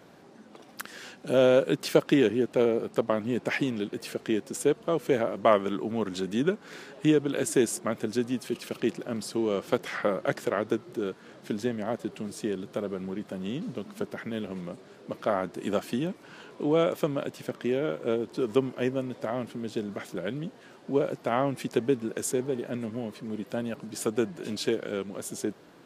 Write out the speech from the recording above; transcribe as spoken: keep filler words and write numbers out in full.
اتفاقية هي طبعا هي تحيين للاتفاقية السابقة وفيها بعض الأمور الجديدة. هي بالأساس معناتها الجديد في اتفاقية الأمس هو فتح أكثر عدد في الجامعات التونسية للطلبة الموريتانيين، دونك فتحنا لهم مقاعد إضافية، وثم اتفاقية تضم أيضا التعاون في مجال البحث العلمي والتعاون في تبادل الأساتذة، لأنه هو في موريتانيا بصدد إنشاء مؤسسات